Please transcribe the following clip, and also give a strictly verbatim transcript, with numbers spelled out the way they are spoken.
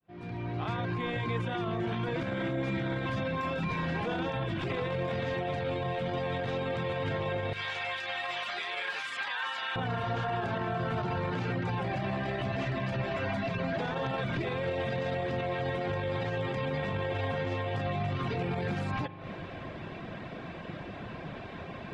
Our king is on the move. The king.